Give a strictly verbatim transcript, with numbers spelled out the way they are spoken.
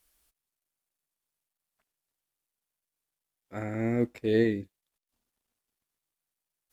Ah, ok.